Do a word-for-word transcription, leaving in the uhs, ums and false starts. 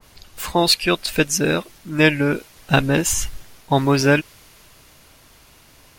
Franz Kurt Fetzer naît le à Metz, en Moselle.